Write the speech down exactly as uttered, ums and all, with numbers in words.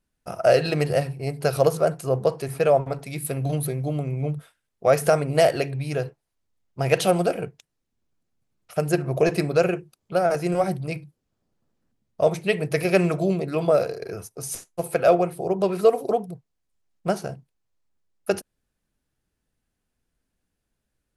اقل من الاهلي. يعني انت خلاص بقى، انت ظبطت الفرقه وعمال تجيب في نجوم في نجوم ونجوم، وعايز تعمل نقله كبيره. ما جاتش على المدرب. هنزل بكواليتي المدرب؟ لا، عايزين واحد نجم. او مش نجم، انت كده النجوم اللي هم الصف الاول في اوروبا بيفضلوا في اوروبا مثلا.